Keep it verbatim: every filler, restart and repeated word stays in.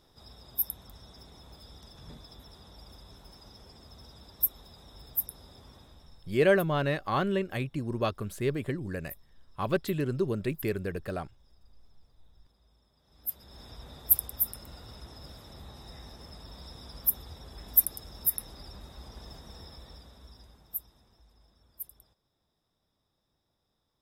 ஏராளமான online ID உருவாக்கும் சேவைகள் உள்ளன, அவற்றிலிருந்து ஒன்றைத் தேர்ந்தெடுக்கலாம்.